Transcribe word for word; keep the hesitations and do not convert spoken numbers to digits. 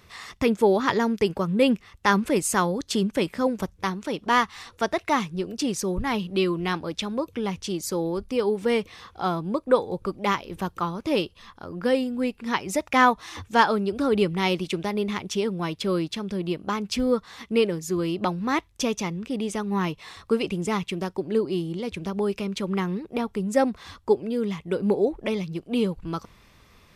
Thành phố Hạ Long, tỉnh Quảng Ninh tám phẩy sáu, chín phẩy không và tám phẩy ba, và tất cả những chỉ số này đều nằm ở trong mức là chỉ số tia u vê ở mức độ cực đại và có thể gây nguy hại rất cao. Và ở những thời điểm này thì chúng ta nên hạn chế ở ngoài trời trong thời điểm ban trưa, nên ở dưới bóng mát, che chắn khi đi ra ngoài. Quý vị thính giả, chúng ta cũng lưu ý là chúng ta bôi kem chống nắng, đeo kính râm cũng như là đội mũ. Đây là những điều mà